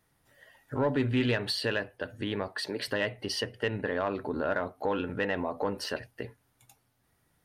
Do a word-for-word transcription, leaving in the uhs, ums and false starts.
Robbie Williams seletab viimaks, miks ta jättis septembri algul ära kolm Venemaa kontserti.